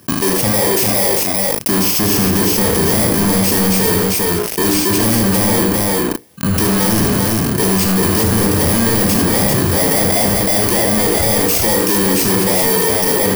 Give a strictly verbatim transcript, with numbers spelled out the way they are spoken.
But come on, come on, come on. There's different good stuff about it, you know what I'm saying? So, so it's just not about, about, you put my name, but it's in the different, I don't know what you're about, I don't know how to start doing shit about it.